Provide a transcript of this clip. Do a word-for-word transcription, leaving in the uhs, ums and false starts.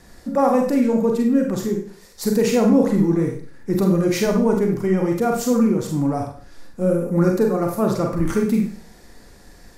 Pas arrêté, ils ont continué parce que c'était Cherbourg qui voulait, étant donné que Cherbourg était une priorité absolue à ce moment-là. Euh, on était dans la phase la plus critique.